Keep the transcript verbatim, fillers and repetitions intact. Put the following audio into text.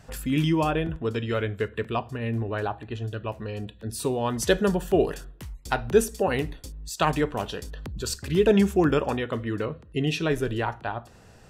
field you are in, whether you are in web development, mobile application development, and so on. Step number four, at this point, start your project. Just create a new folder on your computer, initialize the React app,